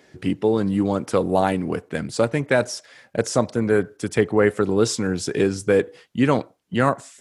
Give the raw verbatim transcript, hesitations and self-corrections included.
people and you want to align with them. So I think that's that's something to to take away for the listeners, is that you don't you aren't